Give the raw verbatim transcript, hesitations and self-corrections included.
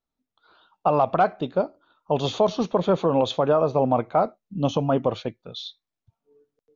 En la pràctica, els esforços per fer front a les fallades del mercat no són mai perfectes.